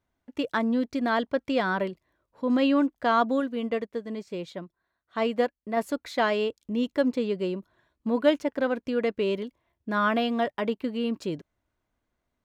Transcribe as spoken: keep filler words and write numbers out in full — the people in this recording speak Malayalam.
ആയിരത്തിഅഞ്ഞൂറ്റിനാല്പത്തിആറിൽ ഹുമയൂൺ കാബൂൾ വീണ്ടെടുത്തതിനുശേഷം ഹൈദർ നസുക്ക് ഷായെ നീക്കം ചെയ്യുകയും മുഗൾ ചക്രവർത്തിയുടെ പേരിൽ നാണയങ്ങൾ അടിക്കുകയും ചെയ്തു.